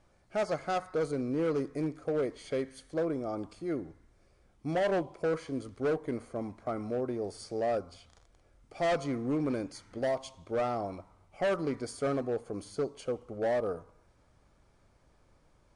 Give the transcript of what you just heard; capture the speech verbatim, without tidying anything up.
has a half dozen nearly inchoate shapes floating on cue, mottled portions broken from primordial sludge, podgy ruminants blotched brown, hardly discernible from silt-choked water.